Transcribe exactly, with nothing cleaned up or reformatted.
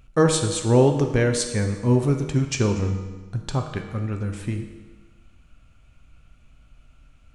Ursus rolled the bearskin over the two children and tucked it under their feet.